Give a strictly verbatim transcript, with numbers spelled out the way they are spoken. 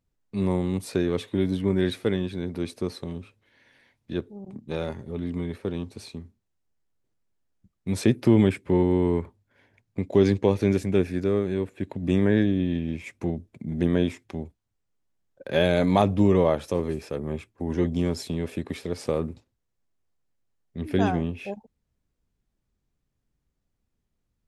Não, não sei. Eu acho que eu li de maneira diferente, né? Duas situações. E é, Hum. é, eu li de maneira diferente, assim. Não sei tu, mas, pô, com coisas importantes assim da vida, eu fico bem mais, tipo, bem mais, tipo, é, maduro, eu acho, talvez, sabe? Mas, tipo, o joguinho assim, eu fico estressado. Ah, Infelizmente.